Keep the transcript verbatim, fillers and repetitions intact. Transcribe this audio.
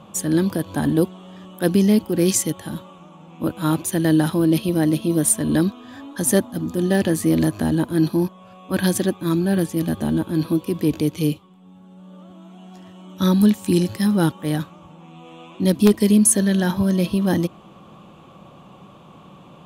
वसल्लम का ताल्लुक़ कबीला कुरैश से था और आप सल्लल्लाहु अलैहि वसल्लम हज़रत अब्दुल्ला रज़ी अल्लाह ताला अन्हु और हज़रत आमना रज़ी अल्लाह ताला अन्हु के बेटे थे। आमुल फ़ील का वाक़या। नबी करीम सल्लल्लाहु अलैहि